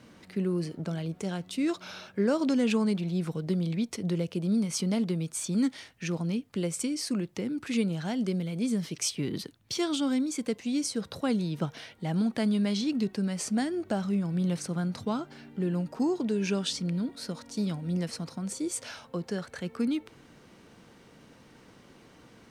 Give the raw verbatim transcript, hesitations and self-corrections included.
Tuberculose dans la littérature lors de la journée du livre deux mille huit de l'Académie nationale de médecine, journée placée sous le thème plus général des maladies infectieuses. Pierre-Jean Rémy s'est appuyé sur trois livres, La montagne magique de Thomas Mann, paru en mille neuf cent vingt-trois, Le long cours de Georges Simenon, sorti en mille neuf cent trente-six, auteur très connu